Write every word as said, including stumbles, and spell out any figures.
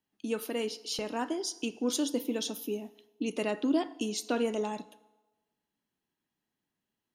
i ofereix xerrades i cursos de filosofia, literatura i història de l'art.